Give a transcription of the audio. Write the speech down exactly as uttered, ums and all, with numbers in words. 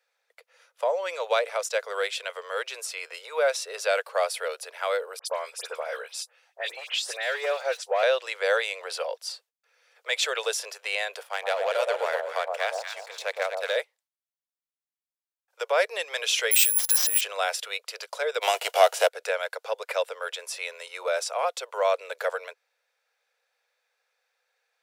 Following a White House declaration of emergency, the U S is at a crossroads in how it responds to the virus, and each scenario has wildly varying results. Make sure to listen to the end to find out what other Wired podcasts you can check out today. The Biden administration's decision last week to declare the monkeypox epidemic a public health emergency in the U S ought to broaden the government